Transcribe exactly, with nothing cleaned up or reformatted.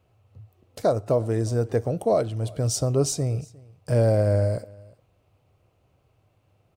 Cara, talvez eu até concorde, mas pensando assim, é,